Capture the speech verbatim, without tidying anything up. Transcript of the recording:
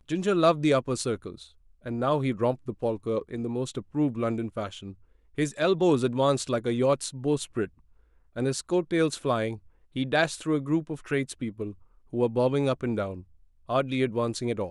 Ginger loved the upper circles, and now he romped the polka in the most approved London fashion. His elbows advanced like a yacht's bowsprit, and his coattails flying, he dashed through a group of tradespeople who were bobbing up and down, hardly advancing at all.